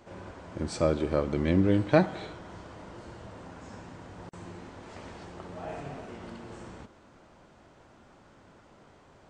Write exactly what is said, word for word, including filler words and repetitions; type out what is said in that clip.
Inside you have the membrane pack.